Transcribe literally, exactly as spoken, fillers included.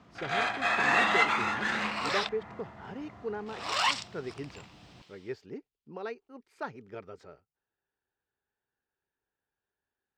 सहरको सौन्दर्य इतिहास बुडापेस्टको हरेक कुनामा स्पष्ट देखिन्छ र यसले मलाई उत्साहित गर्दछ।